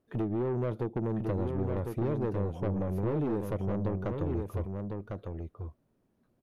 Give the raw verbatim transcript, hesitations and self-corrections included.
Escribió unas documentadas biografías de don Juan Manuel y de Fernando el Católico.